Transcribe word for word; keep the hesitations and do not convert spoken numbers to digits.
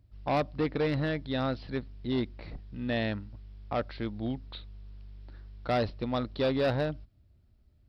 आप देख रहे हैं कि यहाँ सिर्फ एक नेम एट्रीब्यूट का इस्तेमाल किया गया है।